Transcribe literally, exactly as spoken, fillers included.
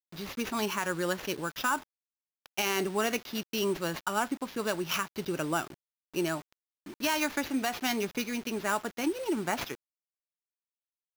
just recently had a real estate workshop, and one of the key things was a lot of people feel that we have to do it alone. You know, yeah, your first investment, you're figuring things out, but then you need investors.